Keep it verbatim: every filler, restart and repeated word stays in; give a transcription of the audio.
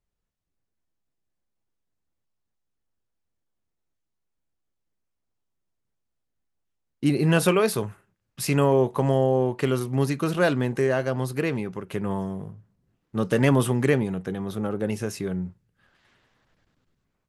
Y, y no solo eso, sino como que los músicos realmente hagamos gremio, porque no, no tenemos un gremio, no tenemos una organización